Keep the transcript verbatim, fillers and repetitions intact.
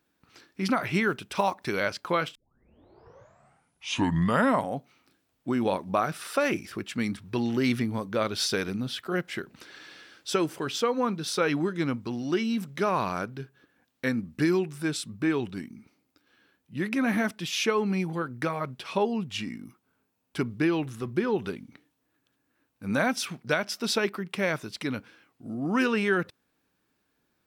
He's not here to talk to, ask questions. So now we walk by faith, which means believing what God has said in the Scripture. So for someone to say, we're going to believe God and build this building, you're going to have to show me where God told you to build the building. And that's that's the sacred calf that's going to really irritate.